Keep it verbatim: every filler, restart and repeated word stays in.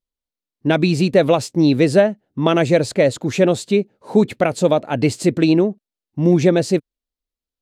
Nabízíte vlastní vize, manažerské zkušenosti, chuť pracovat a disciplínu? Můžeme si